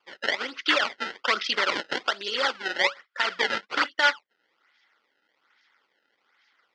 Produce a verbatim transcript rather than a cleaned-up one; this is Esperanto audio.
Relinsky consideró su familia burro, kaj dum tuta